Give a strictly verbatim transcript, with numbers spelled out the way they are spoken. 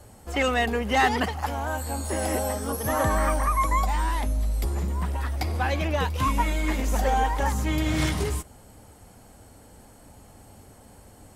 Cilmen hujan. Balikin nggak?